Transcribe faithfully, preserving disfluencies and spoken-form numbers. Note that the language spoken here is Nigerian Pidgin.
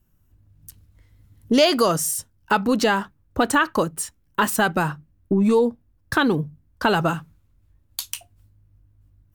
Lagos, Abuja, Port Harcourt, Asaba, Uyo, Kano, Calabar.